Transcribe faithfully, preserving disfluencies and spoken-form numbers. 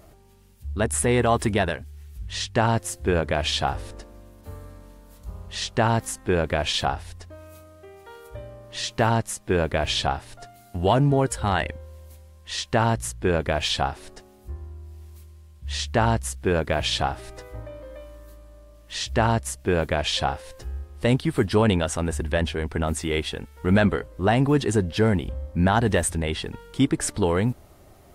Let's say it all together. Staatsbürgerschaft. Staatsbürgerschaft. Staatsbürgerschaft. One more time. Staatsbürgerschaft. Staatsbürgerschaft. Staatsbürgerschaft. Thank you for joining us on this adventure in pronunciation. Remember, language is a journey, not a destination. Keep exploring,